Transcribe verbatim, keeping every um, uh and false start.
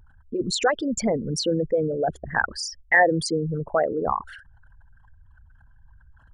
It was striking ten when Sir Nathaniel left the house, Adam seeing him quietly off.